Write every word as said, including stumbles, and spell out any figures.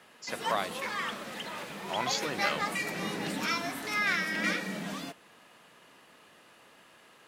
surprise you? Honestly, no.